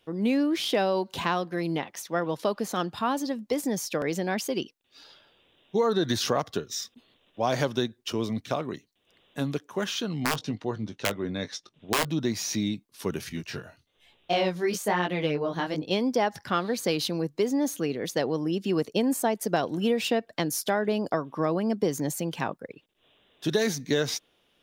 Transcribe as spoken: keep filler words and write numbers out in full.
new show, Calgary Next, where we'll focus on positive business stories in our city. Who are the disruptors? Why have they chosen Calgary? And the question most important to Calgary Next, what do they see for the future? Every Saturday, we'll have an in-depth conversation with business leaders that will leave you with insights about leadership and starting or growing a business in Calgary. Today's guest